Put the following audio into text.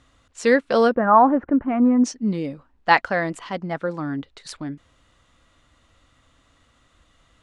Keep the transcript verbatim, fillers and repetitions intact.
Sir Philip and all his companions knew that Clarence had never learned to swim.